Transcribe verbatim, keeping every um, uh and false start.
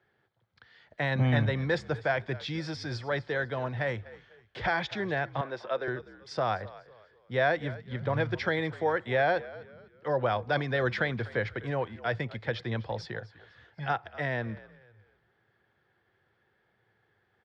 And, mm. and they miss the fact that Jesus is right there going, hey, cast your net on this other side. Yeah, you've, you don't have the training for it yet. Or, well, I mean, they were trained to fish, but, you know, I think you catch the impulse here. Uh, and